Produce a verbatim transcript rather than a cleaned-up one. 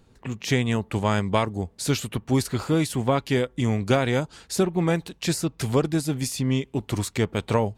изключение от това ембарго. Същото поискаха и Словакия и Унгария с аргумент, че са твърде зависими от руския петрол.